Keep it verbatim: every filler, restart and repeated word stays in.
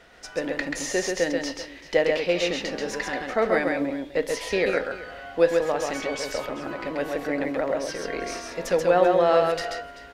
It's been a consistent dedication to this kind of programming. It's here with the Los Angeles Philharmonic and with the Green Umbrella series. It's a well-loved